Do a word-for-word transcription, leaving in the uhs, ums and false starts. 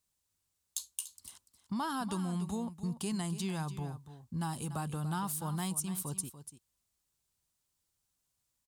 Mahadum mbụ nke Nigeria bụ na Ibadan n'afọ nineteen forty.